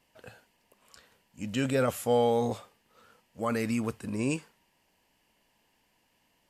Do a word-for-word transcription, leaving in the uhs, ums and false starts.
you do get a full one eighty with the knee.